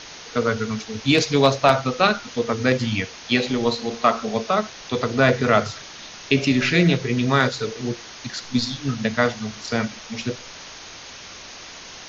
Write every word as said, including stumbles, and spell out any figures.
сказать, что если у вас так-то так, то тогда диета. Если у вас вот так и вот так, то тогда операция. Эти решения принимаются вот эксклюзивно для каждого пациента, потому что